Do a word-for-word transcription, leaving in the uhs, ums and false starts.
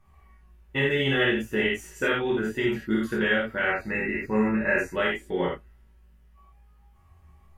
In the United States, several distinct groups of aircraft may be flown as light sport.